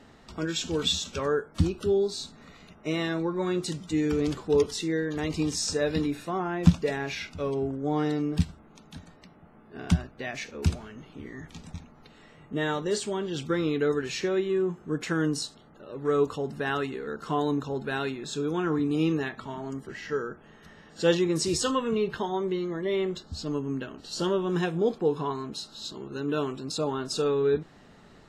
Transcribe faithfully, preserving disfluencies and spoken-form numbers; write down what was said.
underscore start equals, and we're going to do in quotes here nineteen seventy-five dash oh one uh, dash oh one here. Now this one, just bringing it over to show you, returns a row called value, or a column called value. So we want to rename that column for sure. So as you can see, some of them need column being renamed, some of them don't. Some of them have multiple columns, some of them don't, and so on. So it